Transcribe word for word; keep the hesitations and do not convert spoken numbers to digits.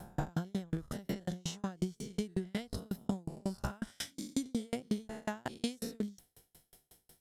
parler, le préfet d'Avignon a décidé de mettre fin au contrat. Il y est, il est là et se lit.